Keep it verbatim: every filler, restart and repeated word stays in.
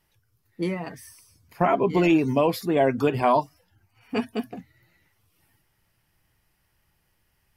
Yes. Probably yes. mostly our good health.